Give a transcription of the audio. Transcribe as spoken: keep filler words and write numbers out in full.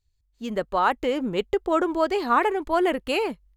இந்த பாட்டு மெட்டு போடும் போதே ஆடணும் போல இருக்கே.